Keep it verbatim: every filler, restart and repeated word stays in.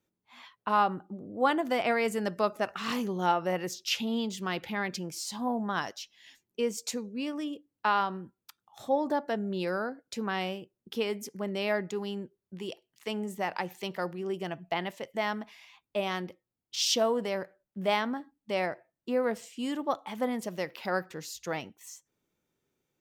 Um, one of the areas in the book that I love that has changed my parenting so much is to really um, hold up a mirror to my kids when they are doing the things that I think are really going to benefit them, and show their them their irrefutable evidence of their character strengths.